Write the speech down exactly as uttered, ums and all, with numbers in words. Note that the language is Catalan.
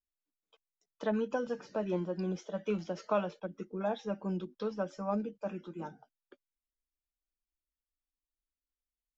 Tramita els expedients administratius d'escoles particulars de conductors del seu àmbit territorial.